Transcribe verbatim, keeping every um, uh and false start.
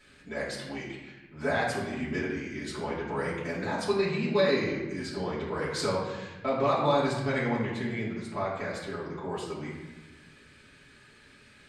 next week. That's when the humidity is going to break, and that's when the heat wave is going to break. So uh, bottom line is, depending on when you're tuning into this podcast here over the course of the week,